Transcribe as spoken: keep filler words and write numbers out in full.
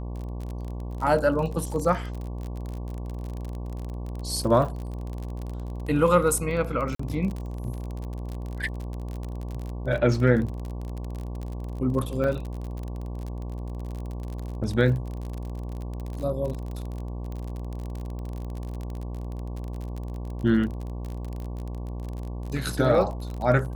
عدد ألوان قوس قزح. سبعة. اللغة الرسمية في الأرجنتين. أسباني. والبرتغال. أسباني. لا غلط. مم. دي اختيارات. عارف